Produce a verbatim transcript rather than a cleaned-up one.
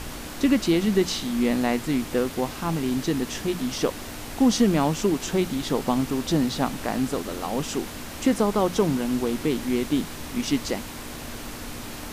这个节日的起源来自于德国哈梅林镇的吹笛手。故事描述吹笛手帮助镇上赶走了老鼠，却遭到众人违背约定，于是斩